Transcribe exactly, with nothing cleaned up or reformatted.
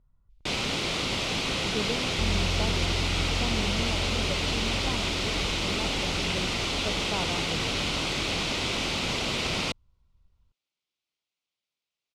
ਜਦੋਂ ਅਮਰੀਕਾ ਗਿਆ ਤਾਂ ਮੈਨੂੰ ਆਪਣੇ ਬੱਚੇ ਨੂੰ ਭਾਰਤ ਵਿੱਚ ਇਕੱਲਾ ਛੱਡਣ ਲਈ ਪਛਤਾਵਾ ਹੋਇਆ।